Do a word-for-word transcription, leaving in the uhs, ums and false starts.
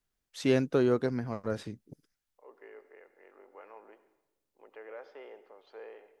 Siento yo que es mejor así. Ok, ok, ok, Luis. Bueno, Luis, muchas gracias y entonces